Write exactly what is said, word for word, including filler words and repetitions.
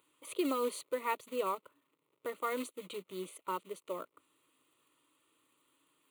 Eskimos, perhaps the auk, performs the duties of the stork.